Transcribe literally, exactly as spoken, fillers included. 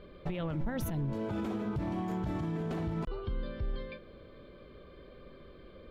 feel in person.